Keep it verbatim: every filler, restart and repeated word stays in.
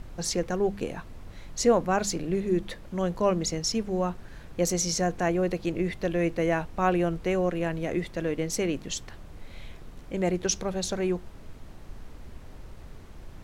sieltä lukea. Se on varsin lyhyt, noin kolmisen sivua, ja se sisältää joitakin yhtälöitä ja paljon teorian ja yhtälöiden selitystä. Emeritusprofessori Jukka